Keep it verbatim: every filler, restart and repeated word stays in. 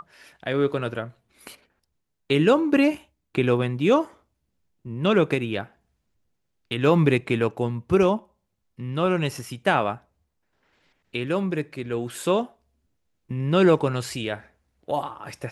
Ahí voy con otra. El hombre que lo vendió no lo quería. El hombre que lo compró no lo necesitaba. El hombre que lo usó no lo conocía. ¡Wow! Esta